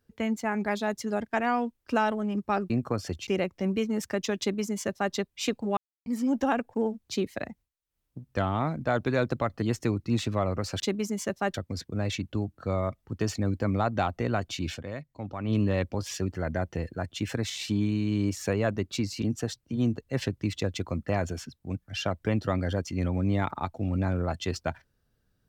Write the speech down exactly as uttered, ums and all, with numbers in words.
competențe angajaților care au clar un impact direct în business, căci orice business se face și cu oameni, nu doar cu cifre. Da, dar pe de altă parte este util și valoros ce business se face. Așa cum spuneai și tu, că putem să ne uităm la date, la cifre. Companiile pot să se uite la date, la cifre și să ia decizii, știind efectiv ceea ce contează, să spun așa, pentru angajații din România acum în anul acesta.